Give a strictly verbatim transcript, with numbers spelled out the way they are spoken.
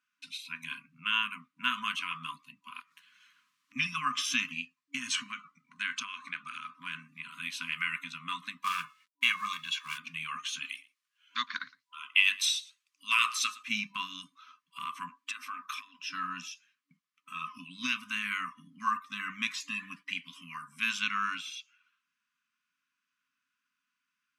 Just again, not a, not much of a melting pot. New York City is what they're talking about when, you know, they say America's a melting pot. It really describes New York City. Okay. Uh, it's lots of people uh, from different cultures uh, who live there, who work there, mixed in with people who are visitors.